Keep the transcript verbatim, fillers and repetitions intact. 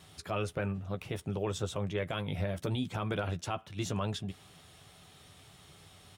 skraldespand. Hold kæft, en lortesæson, de er i gang i her. Efter ni kampe, der har de tabt lige så mange som de